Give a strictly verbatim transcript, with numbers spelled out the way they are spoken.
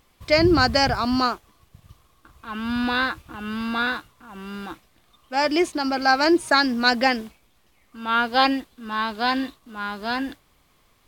ten mother, amma. Amma, amma, amma. Word list number eleven, son, magan. Magan, magan, magan,